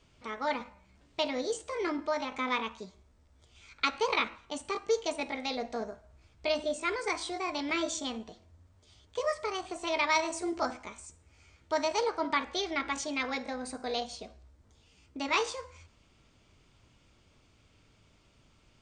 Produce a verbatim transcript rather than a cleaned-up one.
agora, pero isto non pode acabar aquí. A Terra está a piques de perdelo todo. Precisamos da axuda de máis xente. Que vos parece se gravades un podcast? Podedelo compartir na páxina web do voso colexio. Debaixo